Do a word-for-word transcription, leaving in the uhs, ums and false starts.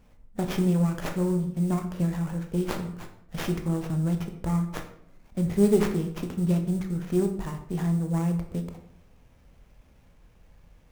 that she may walk slowly and not care how her face looks as she dwells on rented barns, and through this gate she can get into a field path behind the wide, thick